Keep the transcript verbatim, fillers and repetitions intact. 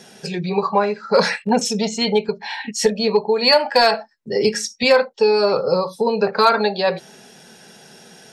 любимых моих собеседников, Сергей Вакуленко, эксперт фонда Карнеги.